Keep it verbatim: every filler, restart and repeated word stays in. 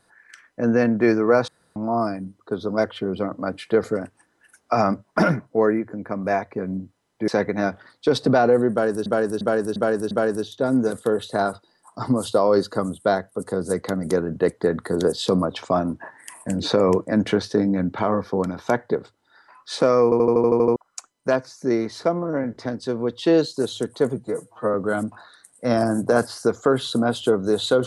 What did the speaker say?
and then do the rest online because the lectures aren't much different. Um, or you can come back and do the second half. Just about everybody, this body, this body, this body, this body that's done the first half almost always comes back because they kind of get addicted because it's so much fun and so interesting and powerful and effective. So that's the summer intensive, which is the certificate program, and that's the first semester of the associate